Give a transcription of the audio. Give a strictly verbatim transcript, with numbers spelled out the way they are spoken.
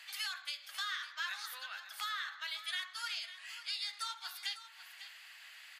Четвертый, два, по русскому, два, по литературе и недопуск.